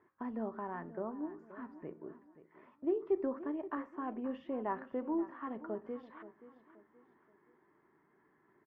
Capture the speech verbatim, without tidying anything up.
و لاغرندام و سبزه بود و اینکه دختری عصبی و شلخته بود. حرکاتش